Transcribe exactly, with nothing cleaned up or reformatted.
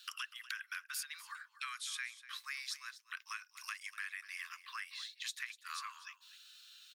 let you bet Memphis anymore? No, it's saying please let let let you bet Indiana, please. Just take this. Oh.